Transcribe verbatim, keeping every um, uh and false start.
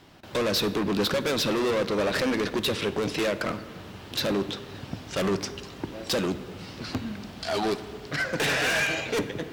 Hola, soy Pulpul de Escape. Un saludo a toda la gente que escucha Frecuencia K. Salud. Salud. Salud. Salud.